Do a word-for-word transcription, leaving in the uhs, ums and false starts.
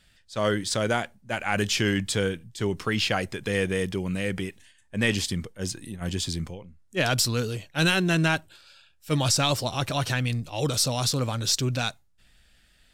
So so that that attitude to to appreciate that they're there doing their bit, and they're just imp- as you know just as important. Yeah, absolutely. And then, and then that for myself, like I, I came in older, so I sort of understood that